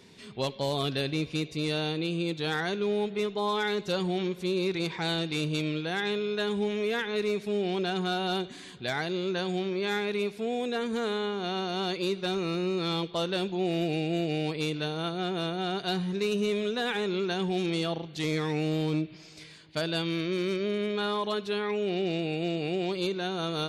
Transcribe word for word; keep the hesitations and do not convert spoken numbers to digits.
وقال لفتيانه جعلوا بضاعتهم في رحالهم لعلهم يعرفونها لعلهم يعرفونها إذا انقلبوا إلى أهلهم لعلهم يرجعون فلما رجعوا إلى